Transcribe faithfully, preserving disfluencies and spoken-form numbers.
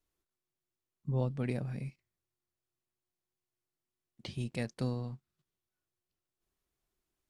बहुत बढ़िया भाई। ठीक है तो